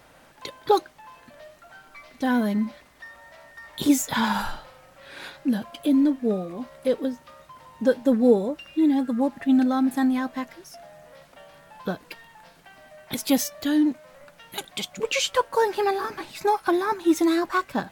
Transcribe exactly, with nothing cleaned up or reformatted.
Look, darling, he's, oh, look, in the war, it was, the, the war, you know, the war between the llamas and the alpacas. Look, it's just, don't, just, would you stop calling him a llama? He's not a llama, he's an alpaca.